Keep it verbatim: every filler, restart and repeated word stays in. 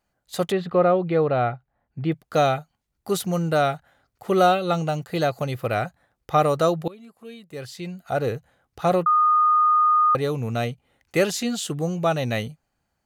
छत्तीसगढ़आव गेवरा, दीपका, कुसमुंडा खुला लांदां खैला खनिफोरा भारतआव बयनिख्रुइ देरसिन आरो भारतनि गेजेरारियाव नुनाय देरसिन सुबुं बानायनाय।